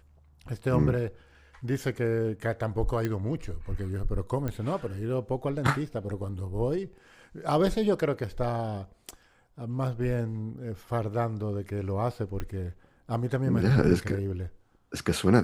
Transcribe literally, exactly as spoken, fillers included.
Este hombre mm. dice que, que tampoco ha ido mucho, porque yo, pero ¿cómo? Dice, no, pero he ido poco al dentista, pero cuando voy... A veces yo creo que está más bien eh, fardando de que lo hace, porque a mí también me parece increíble. Que, es que suena,